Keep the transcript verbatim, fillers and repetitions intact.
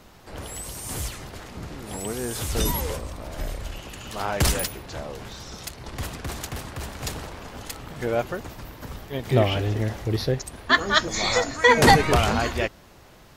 What is Facebook? My hijack your towers. Hear that, Fred? No, I didn't hear. What do you say? My hijack.